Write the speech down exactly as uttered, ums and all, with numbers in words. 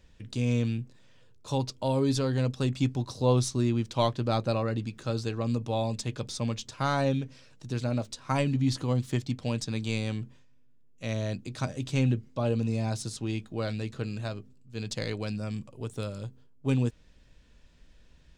game. Colts always are going to play people closely. We've talked about that already because they run the ball and take up so much time that there's not enough time to be scoring fifty points in a game. And it it came to bite them in the ass this week when they couldn't have Vinatieri win them with a win with